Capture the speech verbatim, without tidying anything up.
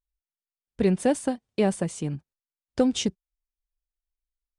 Принцесса и ассасин. Том четыре.